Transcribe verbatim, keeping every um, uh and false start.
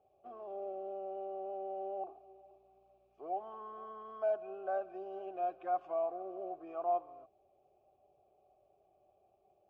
ثم الذين كفروا بربهم